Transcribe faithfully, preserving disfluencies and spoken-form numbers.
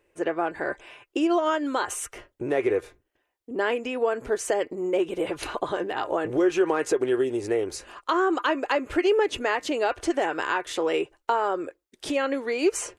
Positive on her. Elon Musk. Negative. ninety-one percent negative on that one. Where's your mindset when you're reading these names? Um, I'm I'm pretty much matching up to them, actually. Um, Keanu Reeves.